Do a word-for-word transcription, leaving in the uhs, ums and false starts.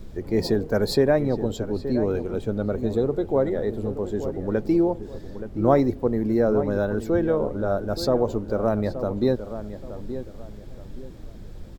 de que es el tercer año consecutivo de declaración de emergencia agropecuaria. Esto es un proceso acumulativo, no hay disponibilidad de humedad en el suelo, la, las aguas subterráneas también.